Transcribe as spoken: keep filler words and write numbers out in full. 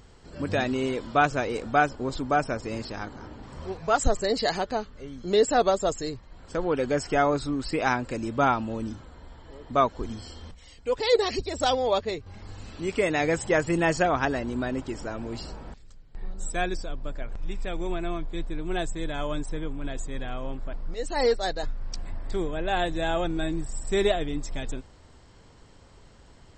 mutane ba sa wasu ba sa sayan shi haka. Ba sa sayan shi haka? Me yasa ba sa saye? Saboda gaskiya wasu sai a hankali ba moni ba kuɗi. To kai na kake samowa kai? Ni kai na gaskiya sai na sha wahala ni ma nake samo shi. Salisu Abubakar, lita goma na man fetur muna sai da hawan sabin muna sai da hawan fat. Me yasa ya tsada? To wallahi ja wannan sai dai abinci kacan.